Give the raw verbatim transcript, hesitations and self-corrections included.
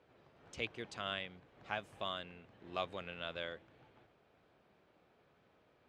Take your time, have fun, love one another.